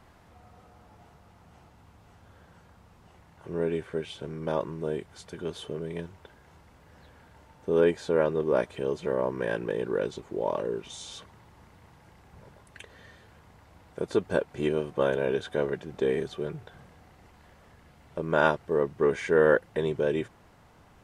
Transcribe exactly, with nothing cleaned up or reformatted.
I'm ready for some mountain lakes to go swimming in. The lakes around the Black Hills are all man-made reservoirs. That's a pet peeve of mine I discovered today, is when a map or a brochure or anybody